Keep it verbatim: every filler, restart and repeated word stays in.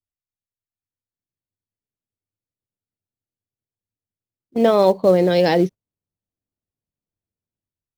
No, joven, oiga, dis